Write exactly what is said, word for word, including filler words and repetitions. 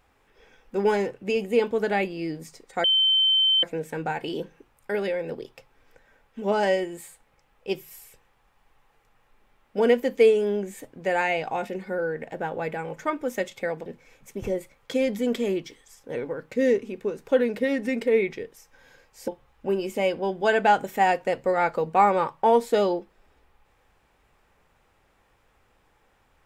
The one, the example that I used talking to somebody earlier in the week was, if one of the things that I often heard about why Donald Trump was such a terrible, it's because kids in cages. They were kid, he was putting kids in cages. So when you say, well, what about the fact that Barack Obama also